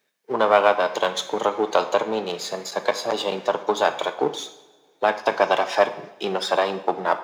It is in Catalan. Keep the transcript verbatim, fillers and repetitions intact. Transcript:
Una vegada transcorregut el termini sense que s'haja interposat recurs, l'acte quedarà ferm i no serà impugnable.